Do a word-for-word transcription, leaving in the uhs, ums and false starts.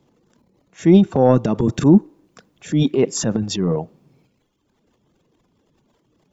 three four two two, three eight seven zero.